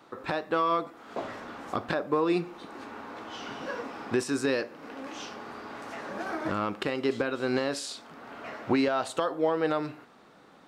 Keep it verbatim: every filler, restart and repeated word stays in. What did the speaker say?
A pet dog, a pet bully. This is it. Um, can't get better than this. We uh, start warming them